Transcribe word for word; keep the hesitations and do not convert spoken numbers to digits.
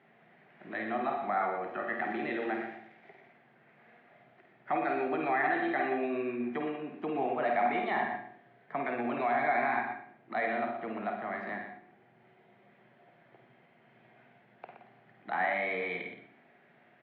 Đây nó lắp vào cho cái cảm biến này luôn nè. Không cần nguồn bên ngoài, nó chỉ cần nguồn chung chung nguồn với lại cảm biến nha. Không cần nguồn bên ngoài ha các bạn ha. Đây nó lắp chung, mình lắp cho các bạn xem. Đây.